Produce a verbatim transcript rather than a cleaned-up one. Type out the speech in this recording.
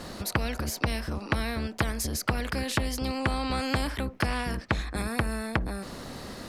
Сколько смеха в моем танце, сколько жизни в ломаных руках. А-а-а.